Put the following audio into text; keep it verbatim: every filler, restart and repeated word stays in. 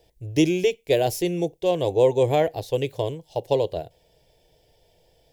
দিল্লীক কেৰাচিনমুক্ত নগৰ গঢ়াৰ আঁচনিখন সফলতা